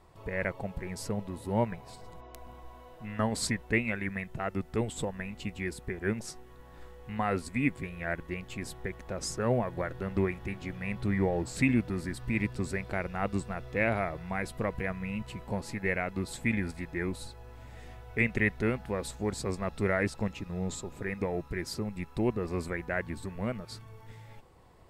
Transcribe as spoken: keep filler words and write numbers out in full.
para a compreensão dos homens, não se têm alimentado tão somente de esperança, mas vivem em ardente expectação, aguardando o entendimento e o auxílio dos espíritos encarnados na terra, mais propriamente considerados filhos de Deus. Entretanto, as forças naturais continuam sofrendo a opressão de todas as vaidades humanas,